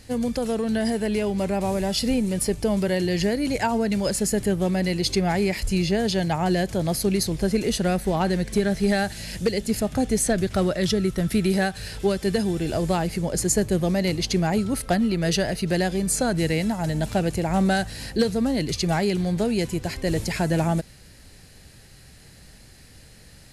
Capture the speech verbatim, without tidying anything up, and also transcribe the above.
منتظر هذا اليوم الرابع والعشرين من سبتمبر الجاري لأعوان مؤسسات الضمان الاجتماعي احتجاجا على تنصل سلطة الإشراف وعدم اكتراثها بالاتفاقات السابقة وأجال تنفيذها وتدهور الأوضاع في مؤسسات الضمان الاجتماعي وفقا لما جاء في بلاغ صادر عن النقابة العامة للضمان الاجتماعي المنضوية تحت الاتحاد العام.